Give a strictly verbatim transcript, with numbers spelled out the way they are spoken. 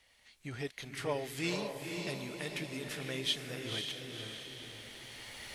You hit Control V and you enter the information that you had